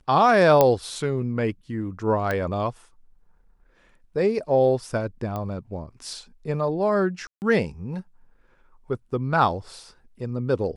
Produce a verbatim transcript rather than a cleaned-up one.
I'll soon make you dry enough." They all sat down at once, in a large ring, with the mouse in the middle.